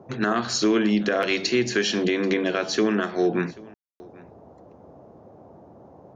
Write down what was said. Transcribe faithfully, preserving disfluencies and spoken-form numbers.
nach Solidarität zwischen den Generationen erhoben.